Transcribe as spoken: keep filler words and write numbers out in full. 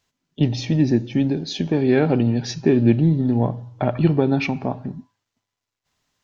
Il suit des études supérieures à l'université de l'Illinois à Urbana-Champaign.